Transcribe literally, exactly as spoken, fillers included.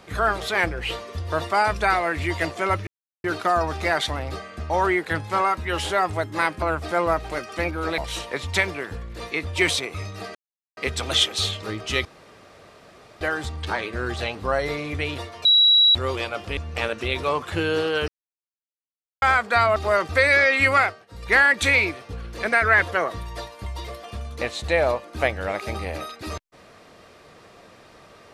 Colonel Sanders. For five dollars, you can fill up your car with gasoline, or you can fill up yourself with my fill up with finger licks. It's tender, it's juicy, it's delicious. Three chick. There's taters and gravy. Throw in a big and a big old cook. Five dollars will fill you up, guaranteed. And that right, Philip? It's still finger licking good.